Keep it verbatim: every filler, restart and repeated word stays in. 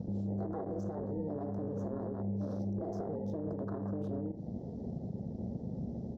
About this time, we knew I couldn't be someone. That's when we came to the conclusion